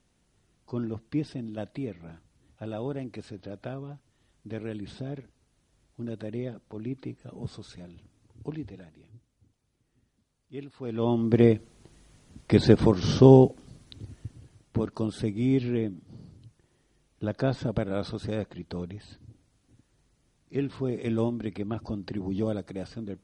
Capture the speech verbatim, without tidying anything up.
con los pies en la tierra a la hora en que se trataba de realizar una tarea política o social o literaria. Y él fue el hombre que se esforzó por conseguir eh, la casa para la Sociedad de Escritores. Él fue el hombre que más contribuyó a la creación del